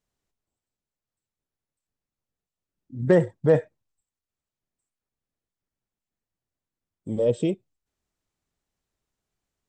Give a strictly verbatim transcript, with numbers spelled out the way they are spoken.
ب ب ماشي.